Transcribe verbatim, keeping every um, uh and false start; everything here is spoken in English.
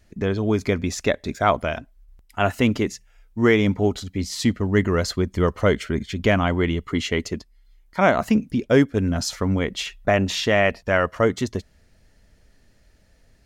there's always going to be skeptics out there. And I think it's really important to be super rigorous with your approach, which again, I really appreciated. Kind of, I think the openness from which Ben shared their approaches, the